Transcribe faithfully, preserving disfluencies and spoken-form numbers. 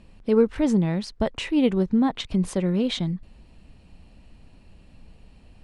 They were prisoners, but treated with much consideration.